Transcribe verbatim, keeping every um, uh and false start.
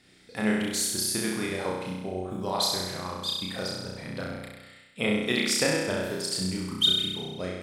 introduced specifically to help people who lost their jobs because of the pandemic. And it extended benefits to new groups of people, like